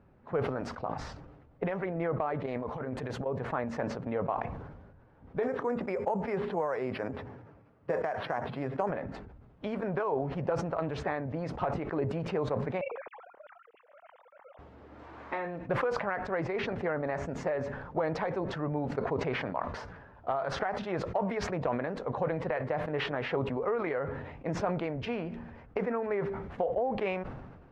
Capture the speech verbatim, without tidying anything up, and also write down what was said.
equivalence class in every nearby game according to this well-defined sense of nearby, then it's going to be obvious to our agent that that strategy is dominant, even though he doesn't understand these particular details of the game. And the first characterization theorem, in essence, says we're entitled to remove the quotation marks. Uh, a strategy is obviously dominant, according to that definition I showed you earlier, in some game G, if and only if for all game